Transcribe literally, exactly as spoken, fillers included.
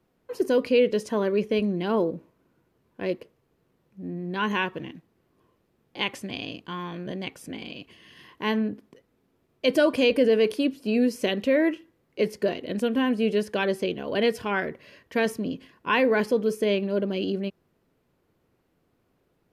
it's okay to just tell everything no. Like, not happening. X-nay on the next nay. And it's okay because if it keeps you centered, it's good. And sometimes you just got to say no. And it's hard. Trust me. I wrestled with saying no to my evening